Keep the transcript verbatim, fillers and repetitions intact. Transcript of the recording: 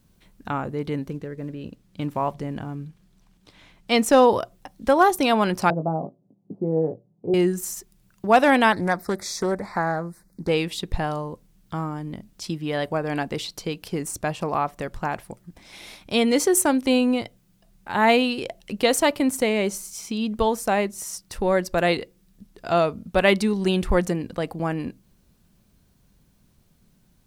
Uh, they didn't think they were going to be involved in. Um, and so the last thing I want to talk about here is whether or not Netflix should have Dave Chappelle on T V, like whether or not they should take his special off their platform. And this is something I guess I can say I see both sides towards, but I uh, but I do lean towards in like one